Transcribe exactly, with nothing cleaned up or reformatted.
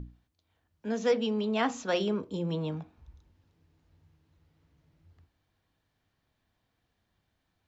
назови меня своим именем